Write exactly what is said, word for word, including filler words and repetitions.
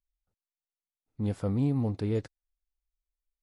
Një fëmijë mund të jetë